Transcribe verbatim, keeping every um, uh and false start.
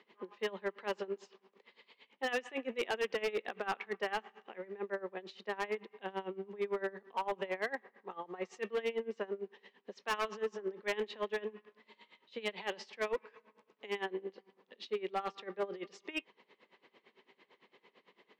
and feel her presence. And I was thinking the other day about her death. I remember when she died, um, we were all there, well, my siblings and the spouses and the grandchildren. She had had a stroke, and she lost her ability to speak.